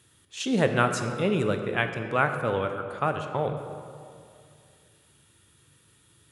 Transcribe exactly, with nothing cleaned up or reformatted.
She had not seen any like the acting blackfellow at her cottage home.